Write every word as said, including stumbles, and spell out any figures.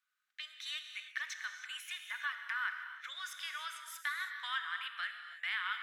पिंकी एक दिग्गज कंपनी से लगातार रोज के रोज स्पैम कॉल आने पर मैं आ